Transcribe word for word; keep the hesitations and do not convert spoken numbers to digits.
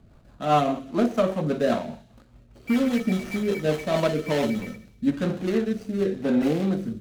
Um, let's start from the down. Here you can see that somebody called me. You can clearly see the name is